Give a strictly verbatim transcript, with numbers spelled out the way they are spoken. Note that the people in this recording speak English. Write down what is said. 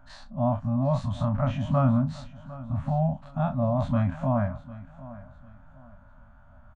After the loss of some precious moments, the fort at last made fire.